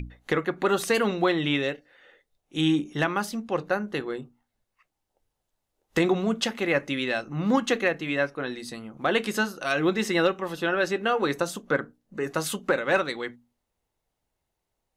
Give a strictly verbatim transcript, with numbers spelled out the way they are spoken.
Creo que puedo ser un buen líder. Y la más importante, güey, tengo mucha creatividad, mucha creatividad con el diseño, ¿vale? Quizás algún diseñador profesional va a decir, no, güey, estás súper, estás súper verde, güey.